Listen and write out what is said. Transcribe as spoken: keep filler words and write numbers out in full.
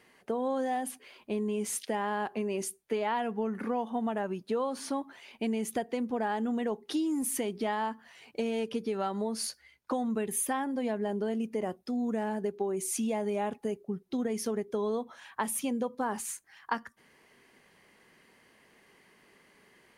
todas en, esta, en este árbol rojo maravilloso, en esta temporada número quince ya eh, que llevamos conversando y hablando de literatura, de poesía, de arte, de cultura y sobre todo haciendo paz,